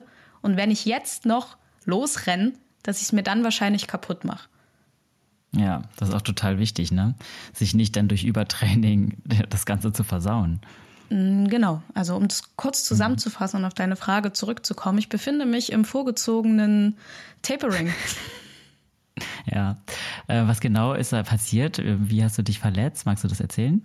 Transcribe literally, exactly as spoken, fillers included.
und wenn ich jetzt noch losrenne, dass ich es mir dann wahrscheinlich kaputt mache. Ja, das ist auch total wichtig, ne? Sich nicht dann durch Übertraining das Ganze zu versauen. Genau, also um das kurz zusammenzufassen und auf deine Frage zurückzukommen, ich befinde mich im vorgezogenen Tapering. Ja, äh, was genau ist da passiert? Wie hast du dich verletzt? Magst du das erzählen?